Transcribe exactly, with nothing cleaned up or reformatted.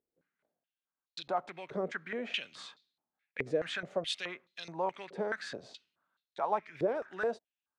Deductible contributions, exemption from state and local taxes. Got like that list